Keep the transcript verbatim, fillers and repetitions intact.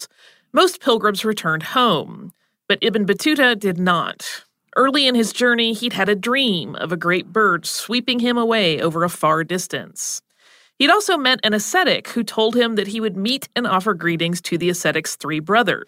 Most pilgrims returned home, but Ibn Battuta did not. Early in his journey, he'd had a dream of a great bird sweeping him away over a far distance. He'd also met an ascetic who told him that he would meet and offer greetings to the ascetic's three brothers,